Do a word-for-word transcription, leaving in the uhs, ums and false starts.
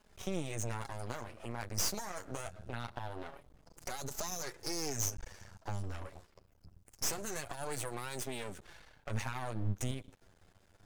he is not all-knowing. He might be smart, but not all-knowing. God the Father is all-knowing. Something that always reminds me of, of how deep